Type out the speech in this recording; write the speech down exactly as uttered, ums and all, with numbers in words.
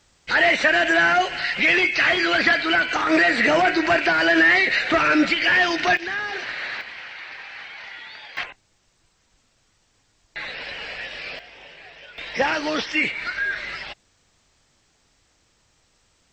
अरे शरदराव, गेली चाळीस वर्षात तुला काँग्रेस गवत उपडता आलं नाही, तो आमची काय उपडणार? ह्या गोष्टी